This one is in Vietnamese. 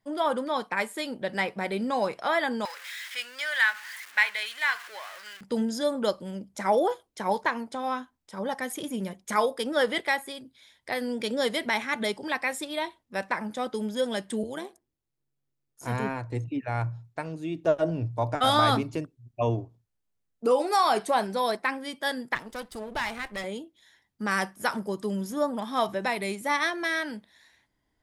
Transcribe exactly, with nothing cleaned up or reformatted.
Đúng rồi, đúng rồi, Tái Sinh. Đợt này bài đấy nổi ơi là nổi. Hình như là bài đấy là của Tùng Dương được cháu ấy, cháu tặng cho. Cháu là ca sĩ gì nhỉ? Cháu cái người viết ca sĩ cái, cái người viết bài hát đấy cũng là ca sĩ đấy và tặng cho Tùng Dương là chú đấy. Gì từ À thế thì là Tăng Duy Tân có cả bài Ờ, bên trên đầu. đúng rồi, chuẩn rồi, Tăng Duy Tân tặng cho chú bài hát đấy. Mà giọng của Tùng Dương nó hợp với bài đấy dã man.